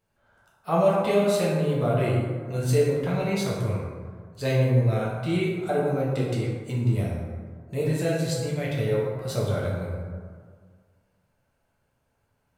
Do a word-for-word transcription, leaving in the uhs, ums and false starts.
अमर्त्य सेननि बादै मोनसे मोगथाङारि सावथुन, जायनि मुङा दि आर्गुमेन्टेटिव इन्डियान, नैरोजा जिस्नि मायथाइयाव फोसावजादोंमोन।